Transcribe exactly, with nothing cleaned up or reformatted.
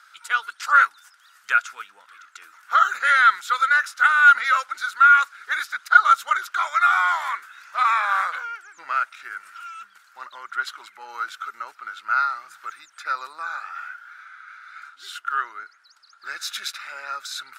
You tell the truth. That's what you want me to do. Hurt him, so the next time he opens his mouth, it is to tell us what is going on. Ah, uh, who am I kidding? One of O'Driscoll's boys couldn't open his mouth, but he'd tell a lie. Screw it. Let's just have some